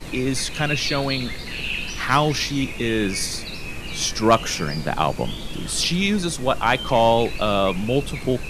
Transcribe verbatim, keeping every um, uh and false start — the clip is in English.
is kind of showing how she is structuring the album. She uses what I call uh, multiple